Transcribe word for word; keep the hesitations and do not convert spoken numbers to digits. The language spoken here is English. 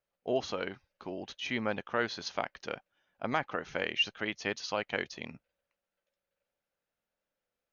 also called tumor necrosis factor, a macrophage secreted cytokine.